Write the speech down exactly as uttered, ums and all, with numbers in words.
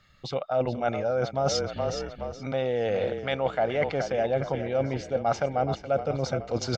a la humanidad. Es más, es más, es más me, me enojaría que se hayan comido a mis demás hermanos plátanos, entonces